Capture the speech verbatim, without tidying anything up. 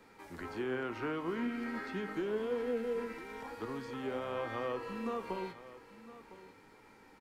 Где же вы теперь, друзья, однополчане?